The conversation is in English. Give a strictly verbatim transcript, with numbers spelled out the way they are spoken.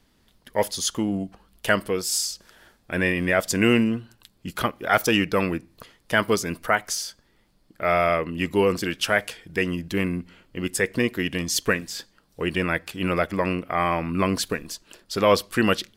off to school, campus, and then in the afternoon, you come after you're done with campus and pracs, um, you go onto the track. Then you're doing maybe technique, or you're doing sprints, or you're doing like you know like long um long sprints. So that was pretty much